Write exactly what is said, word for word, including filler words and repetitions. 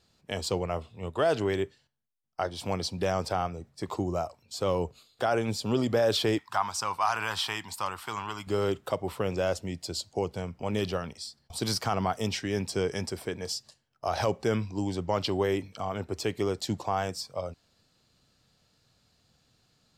And so when I you know, graduated, I just wanted some downtime to, to cool out. So got in some really bad shape, got myself out of that shape and started feeling really good. A couple of friends asked me to support them on their journeys. So this is kind of my entry into, into fitness. Uh, helped them lose a bunch of weight, um, in particular, two clients. Uh,